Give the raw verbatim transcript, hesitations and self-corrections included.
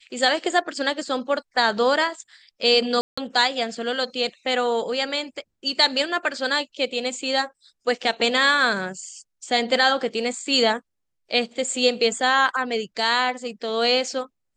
Y sabes que esas personas que son portadoras eh, no contagian, solo lo tienen, pero obviamente, y también una persona que tiene SIDA, pues que apenas se ha enterado que tiene SIDA, este sí empieza a medicarse y todo eso.